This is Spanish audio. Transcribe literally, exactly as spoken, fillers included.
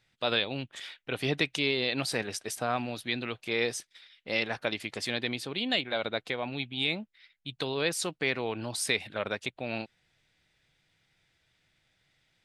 Padre aún. Pero fíjate que, no sé, les- estábamos viendo lo que es eh, las calificaciones de mi sobrina y la verdad que va muy bien y todo eso, pero no sé, la verdad que con